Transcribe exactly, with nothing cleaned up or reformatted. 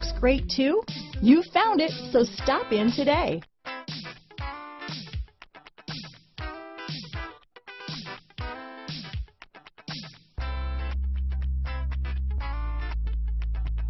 Looks great too? You found it, so stop in today.